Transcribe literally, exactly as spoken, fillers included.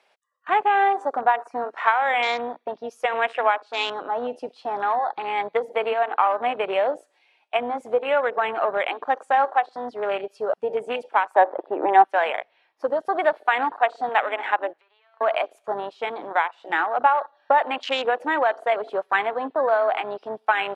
Hi guys, welcome back to EmpowerIn. Thank you so much for watching my YouTube channel and this video and all of my videos. In this video, we're going over N C L E C style questions related to the disease process, acute renal failure. So this will be the final question that we're going to have a video explanation and rationale about. But make sure you go to my website, which you'll find a link below, and you can find